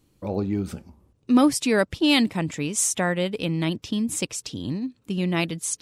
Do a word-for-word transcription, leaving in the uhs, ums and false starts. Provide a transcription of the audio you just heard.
all using. Most European countries started in nineteen sixteen. The United States